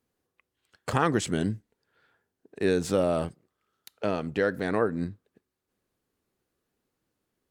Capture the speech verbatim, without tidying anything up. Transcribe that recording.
congressman is uh, um, Derek Van Orden.